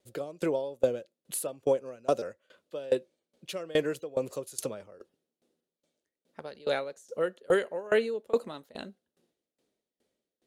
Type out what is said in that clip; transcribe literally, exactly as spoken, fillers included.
gone through all of them at some point or another, but Charmander's the one closest to my heart. How about you, Alex? Or or, or are you a Pokemon fan?